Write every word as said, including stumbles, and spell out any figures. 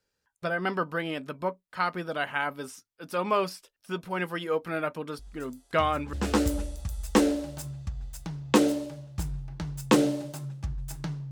But I remember bringing it. The book copy that I have is, it's almost to the point of where you open it up, it'll just, you know, gone.